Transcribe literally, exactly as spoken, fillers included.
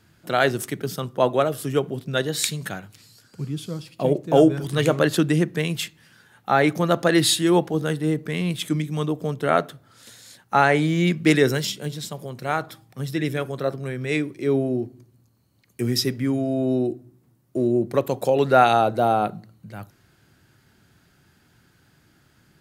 atrás, eu fiquei pensando, pô, agora surgiu a oportunidade assim, cara. Por isso eu acho que tinha que ter a, a oportunidade já apareceu de repente. Aí, quando apareceu a oportunidade de repente, que o Mickey mandou o contrato, aí, beleza, antes, antes de assinar o contrato, antes dele enviar o contrato no meu e-mail, eu, eu recebi o, o protocolo da... da, da